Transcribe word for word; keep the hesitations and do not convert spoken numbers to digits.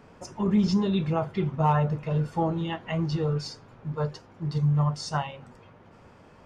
He was originally drafted by the California Angels but did not sign.